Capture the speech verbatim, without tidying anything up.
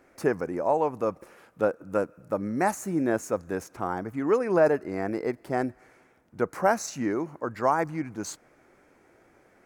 activity, all of the, the, the, the messiness of this time, if you really let it in, it can depress you or drive you to despair.